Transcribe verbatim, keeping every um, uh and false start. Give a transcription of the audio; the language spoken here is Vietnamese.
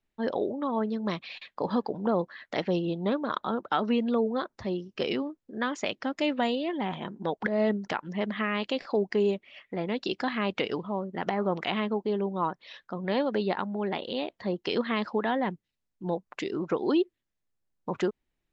Hơi uổng thôi, nhưng mà cũng hơi cũng được, tại vì nếu mà ở ở Vin luôn á thì kiểu nó sẽ có cái vé là một đêm cộng thêm hai cái khu kia, là nó chỉ có hai triệu thôi, là bao gồm cả hai khu kia luôn rồi. Còn nếu mà bây giờ ông mua lẻ thì kiểu hai khu đó là một triệu rưỡi, một triệu